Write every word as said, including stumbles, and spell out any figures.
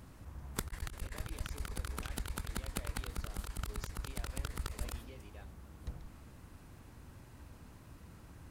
Edari azukredunak milaka heriotza goiztiarren eragile dira.